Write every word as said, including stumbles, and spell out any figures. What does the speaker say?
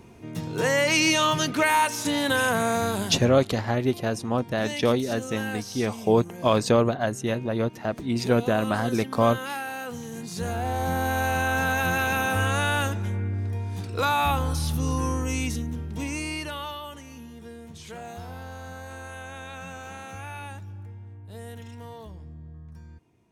چرا که هر یک از ما در جایی از زندگی خود آزار و اذیت و یا تبعیض را در محل کار